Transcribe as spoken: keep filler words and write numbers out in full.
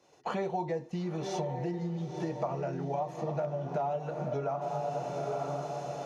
prérogatives sont délimitées par la loi fondamentale de la